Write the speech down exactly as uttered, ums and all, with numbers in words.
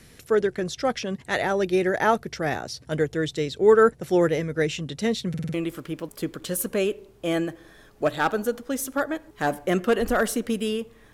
further construction at Alligator Alcatraz. Under Thursday's order, the Florida Immigration Detention opportunity for people to participate in what happens at the police department, have input into R C P D,